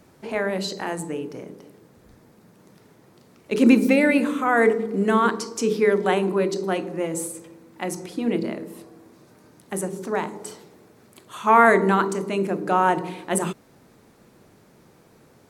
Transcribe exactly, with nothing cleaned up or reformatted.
perish as they did. It can be very hard not to hear language like this as punitive, as a threat. Hard not to think of God as a